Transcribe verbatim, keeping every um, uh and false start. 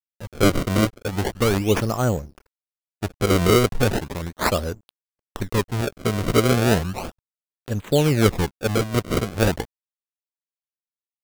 This bay was an island. There were no passage on each side, until perhaps in the southern winds, and forming with it a magnificent harbour.